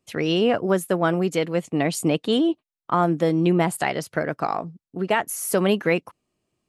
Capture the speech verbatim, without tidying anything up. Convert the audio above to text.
three was the one we did with Nurse Nikki on the new mastitis protocol. We got so many great